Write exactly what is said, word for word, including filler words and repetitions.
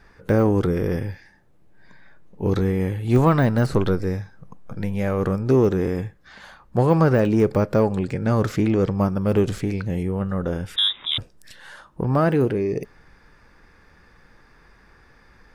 ஒரு ஒரு யுவனை என்ன சொல்கிறது, நீங்கள் அவர் வந்து ஒரு முகமது அலியை பார்த்தா உங்களுக்கு என்ன ஒரு ஃபீல் வருமா, அந்த மாதிரி ஒரு ஃபீலுங்க யுவனோட. ஒரு மாதிரி ஒரு